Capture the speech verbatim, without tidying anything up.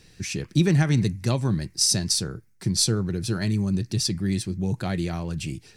Even having the government censor conservatives or anyone that disagrees with woke ideology